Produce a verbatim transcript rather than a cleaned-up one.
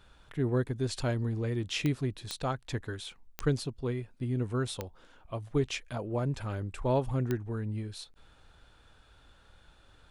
Her work at this time related chiefly to stock tickers, principally the Universal, of which at one time twelve hundred were in use.